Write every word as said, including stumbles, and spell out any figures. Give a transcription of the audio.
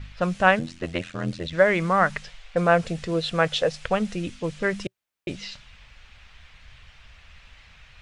Sometimes the difference is very marked, amounting to as much as twenty or thirty days.